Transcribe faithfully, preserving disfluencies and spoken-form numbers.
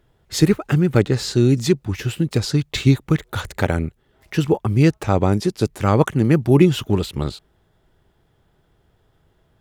صرف امہ وجہ سۭتۍ ز بہٕ چھس نہٕ ژےٚ سۭتۍ ٹھیک پٲٹھۍ کتھ کران چھس بہٕ امید تھاوان ز ژٕ تراوکھ نہٕ مےٚ بورڈنگ سکولس منٛز۔